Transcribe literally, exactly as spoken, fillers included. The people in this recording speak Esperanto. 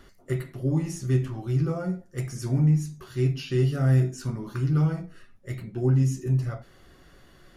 Ekbruis veturiloj, eksonis preĝejaj sonoriloj, ekbolis inter.